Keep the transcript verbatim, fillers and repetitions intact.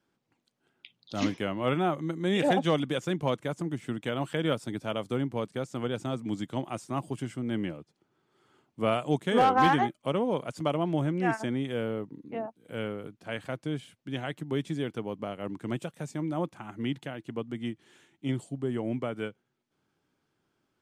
دمت گرم. آره نه من خیلی جالبه اصلا این پادکستم که شروع کردم خیلی هستن که طرفدار این پادکستن ولی اصلا از موزیکام اصلا خوششون نمیاد و اوکی میدونی. آره بابا اصلا برای من مهم نیست. یعنی ته خطش میدونی هر کی با یه چیزی ارتباط برقرار میکنه. من هیچ کسی هم نباید تحمیل کرد که باید بگی این خوبه یا اون بده.